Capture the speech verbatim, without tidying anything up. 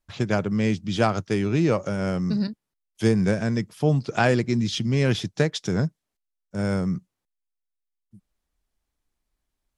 je daar de meest bizarre theorieën um, mm-hmm. vinden. En ik vond eigenlijk in die Sumerische teksten... Um,